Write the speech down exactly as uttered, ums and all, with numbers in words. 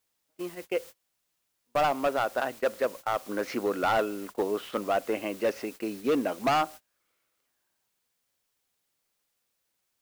ہے کہ بڑا مزہ آتا ہے جب جب آپ نصیب لال کو سنواتے ہیں، جیسے کہ یہ نغمہ